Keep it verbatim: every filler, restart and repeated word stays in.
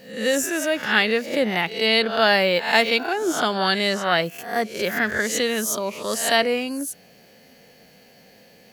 this is like kind of connected, but I think when someone is like a different person in social settings,